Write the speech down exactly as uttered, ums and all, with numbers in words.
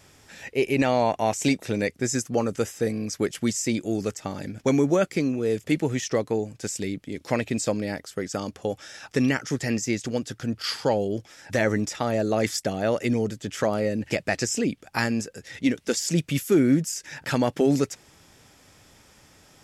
In our, our sleep clinic, this is one of the things which we see all the time. When we're working with people who struggle to sleep, you know, chronic insomniacs, for example, the natural tendency is to want to control their entire lifestyle in order to try and get better sleep. And, you know, the sleepy foods come up all the time.